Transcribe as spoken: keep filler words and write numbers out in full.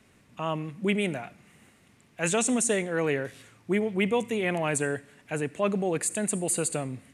Um, we mean that. As Justin was saying earlier, we, we built the analyzer as a pluggable, extensible system